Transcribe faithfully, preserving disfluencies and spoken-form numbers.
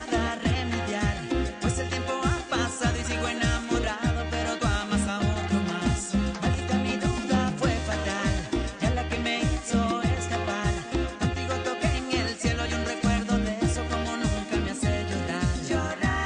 para remediar, pues el tiempo ha pasado y sigo enamorado, pero tú amas a otro más. Maldita mi duda fue fatal, ya la que me hizo escapar. Contigo toqué en el cielo y un recuerdo de eso como nunca me hace llorar. Llorar.